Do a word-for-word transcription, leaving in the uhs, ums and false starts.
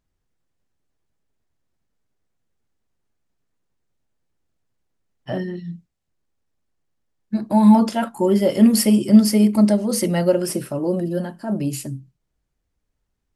É, uma outra coisa, eu não sei, eu não sei quanto a você, mas agora você falou, me veio na cabeça.